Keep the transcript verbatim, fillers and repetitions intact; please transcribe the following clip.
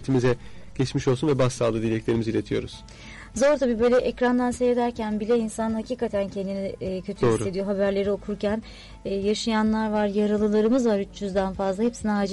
Hepimize geçmiş olsun ve başsağlığı dileklerimizi iletiyoruz. Zor tabii, böyle ekrandan seyrederken bile insan hakikaten kendini e, kötü Doğru. hissediyor haberleri okurken. E, yaşayanlar var, yaralılarımız var üç yüzden fazla, hepsine acil